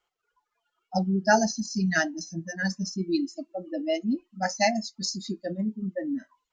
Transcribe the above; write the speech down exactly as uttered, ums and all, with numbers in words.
El brutal assassinat de centenars de civils a prop de Beni va ser específicament condemnat.